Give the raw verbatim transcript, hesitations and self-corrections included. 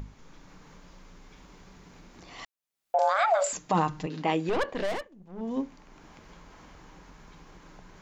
С папой дает Red Bull.